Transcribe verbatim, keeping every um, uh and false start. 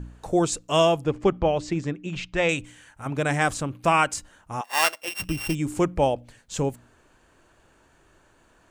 course of the football season. Each day, I'm going to have some thoughts uh, on H B C U football. So if